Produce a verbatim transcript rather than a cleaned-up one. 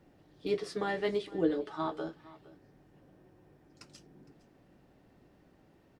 Jedes Mal, wenn ich Urlaub habe.